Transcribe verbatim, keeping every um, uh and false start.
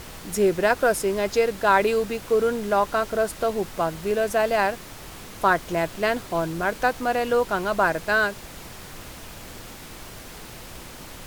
Zebra क्रॉसिंगाचेर गाडी उबी करून लोकांक रस्तो हुंपपाक दिलो जाल्यार फाटल्यांतल्यान हॉर्न मारतात मरे लोक हांगां भारतांत.